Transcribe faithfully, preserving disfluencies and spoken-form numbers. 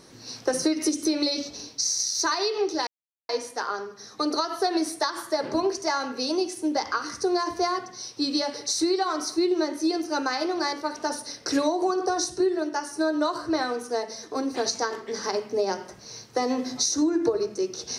Das fühlt sich ziemlich Scheibenkleister an. Und trotzdem ist das der Punkt, der am wenigsten Beachtung erfährt, wie wir Schüler uns fühlen, wenn sie unserer Meinung einfach das Klo runterspülen und das nur noch mehr unsere Unverstandenheit nährt. Denn Schulpolitik,